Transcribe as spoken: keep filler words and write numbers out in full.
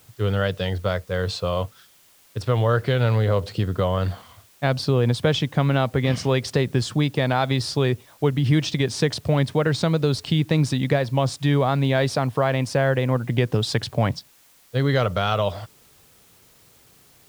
doing the right things back there. So it's been working, and we hope to keep it going. Absolutely, and especially coming up against Lake State this weekend, obviously would be huge to get six points. What are some of those key things that you guys must do on the ice on Friday and Saturday in order to get those six points? I think we got to battle.